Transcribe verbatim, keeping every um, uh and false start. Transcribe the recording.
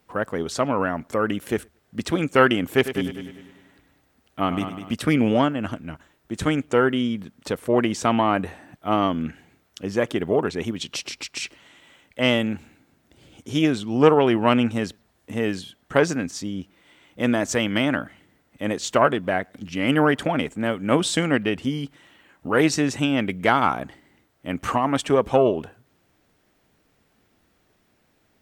correctly, it was somewhere around thirty, fifty, between thirty and fifty, um, be, between one and no, between thirty to forty some odd um, executive orders that he was just, and he is literally running his his presidency in that same manner. And it started back January twentieth. No, no sooner did he raise his hand to God and promise to uphold